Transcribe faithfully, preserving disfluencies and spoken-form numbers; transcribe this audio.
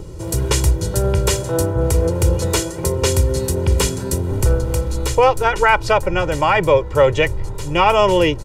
Well, that wraps up another My Boat project. Not only